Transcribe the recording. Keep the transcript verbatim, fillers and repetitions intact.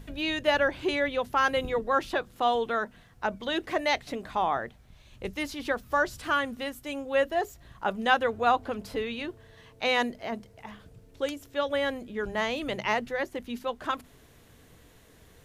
of you that are here, you'll find in your worship folder a blue connection card. If this is your first time visiting with us, another welcome to you. And, and please fill in your name and address if you feel comfortable.